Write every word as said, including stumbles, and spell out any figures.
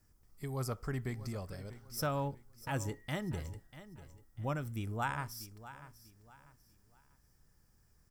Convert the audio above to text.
It was a pretty big deal, David. So, as it ended, one of the last